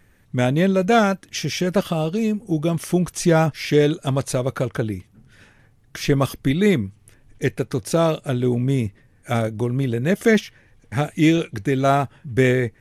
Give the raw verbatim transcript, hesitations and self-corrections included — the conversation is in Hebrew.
מעניין לדעת ששטח הערים הוא גם פונקציה של המצב הכלכלי. כשמכפילים את התוצר הלאומי הגולמי לנפש, העיר גדלה